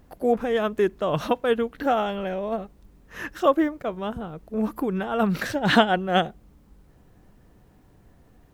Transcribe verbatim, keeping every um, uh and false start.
กูพยายามติดต่อเขาไปทุกทางแล้วอะเขาพิมพ์กลับมาหากูว่ากูน่ารำคาญอะ